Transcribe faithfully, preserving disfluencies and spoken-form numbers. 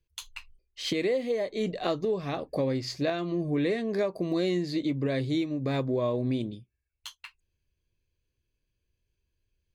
Sherehe ya Eid Adhuha kwa Waislamu hulenga kumwenzi Ibrahimu, babu wa waumini.